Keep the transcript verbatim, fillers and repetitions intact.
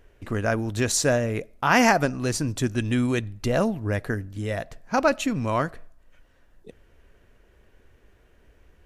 I will just say, I haven't listened to the new Adele record yet. How about you, Mark?